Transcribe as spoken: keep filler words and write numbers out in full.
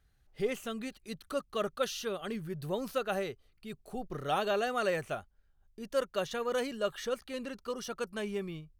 हे संगीत इतकं कर्कश्श आणि विध्वंसक आहे की खूप राग आलाय मला याचा. इतर कशावरही लक्षच केंद्रित करू शकत नाहीये मी.